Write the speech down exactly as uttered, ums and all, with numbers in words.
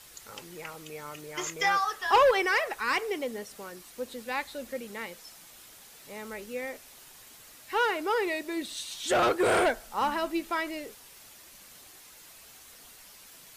Um, meow, meow, meow, meow. Oh, and I have admin in this one, which is actually pretty nice. And I'm right here. Hi, my name is Sugar. I'll help you find it.